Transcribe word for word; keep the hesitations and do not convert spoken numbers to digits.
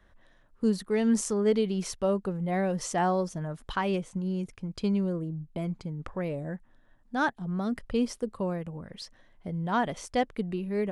whose grim solidity spoke of narrow cells and of pious knees continually bent in prayer, not a monk paced the corridors, and not a step could be heard